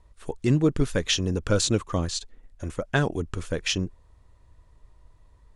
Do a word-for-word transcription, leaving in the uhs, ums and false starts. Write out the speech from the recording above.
for inward perfection in the person of Christ, and for outward perfection